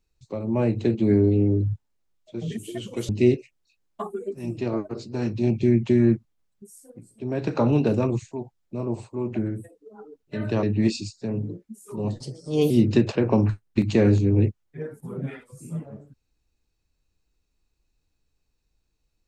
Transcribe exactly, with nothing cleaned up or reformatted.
Parlement était de, c'est ce c'est ce que c'était d'inter- de, de, de, de mettre Kamunda dans le flot, dans le flot de l'inter- du système. Donc, il était très compliqué à gérer.